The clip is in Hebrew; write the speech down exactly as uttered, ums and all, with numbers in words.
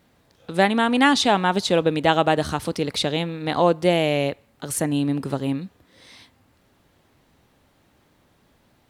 ואני מאמינה שהמוות שלו במידה רבה דחף אותי לקשרים מאוד הרסניים עם גברים.